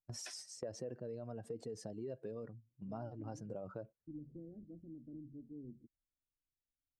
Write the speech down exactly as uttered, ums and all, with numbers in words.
se acerca, digamos, la fecha de salida, peor, más los hacen trabajar. Si lo juegas, vas a notar un poco de que